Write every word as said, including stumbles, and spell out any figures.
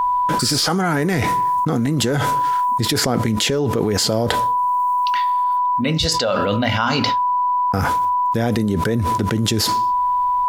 He's a samurai, isn't he? Not a ninja. He's just like being chilled, but with a sword. Ninjas don't run, they hide. Ah, they hide in your bin. The bingers.